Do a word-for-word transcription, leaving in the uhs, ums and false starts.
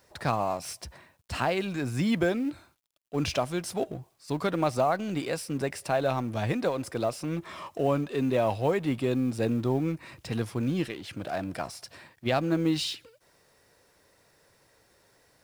Podcast Teil sieben und Staffel zwei. So könnte man sagen, die ersten sechs Teile haben wir hinter uns gelassen und in der heutigen Sendung telefoniere ich mit einem Gast. Wir haben nämlich